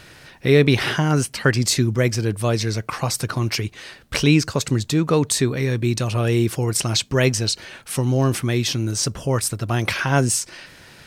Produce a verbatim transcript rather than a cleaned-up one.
A I B has thirty-two Brexit advisors across the country. Please, customers, do go to aib.ie forward slash Brexit for more information and the supports that the bank has.